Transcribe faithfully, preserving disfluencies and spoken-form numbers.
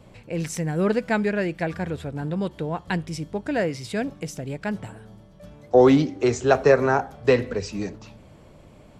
El senador de Cambio Radical, Carlos Fernando Motoa, anticipó que la decisión estaría cantada. Hoy es la terna del presidente.